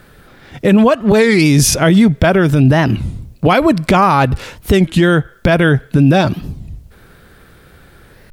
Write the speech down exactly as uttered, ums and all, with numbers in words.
In what ways are you better than them? Why would God think you're better than them?